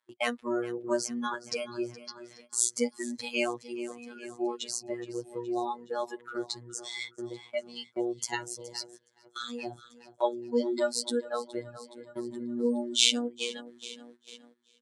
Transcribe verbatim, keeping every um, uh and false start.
The emperor was not dead yet, stiff and pale he lay on the gorgeous bed with the long velvet curtains and the heavy gold tassels. High up, a window stood open, and the moon shone in.